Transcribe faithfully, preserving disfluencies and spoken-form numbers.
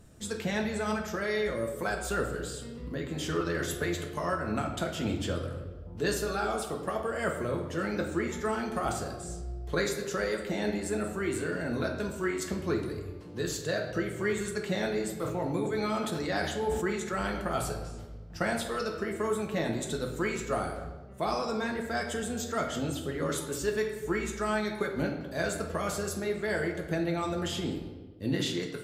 The candies on a tray or a flat surface, making sure they are spaced apart and not touching each other. This allows for proper airflow during the freeze-drying process. Place the tray of candies in a freezer and let them freeze completely. This step pre-freezes the candies before moving on to the actual freeze-drying process. Transfer the pre-frozen candies to the freeze dryer. Follow the manufacturer's instructions for your specific freeze-drying equipment, as the process may vary depending on the machine. Initiate the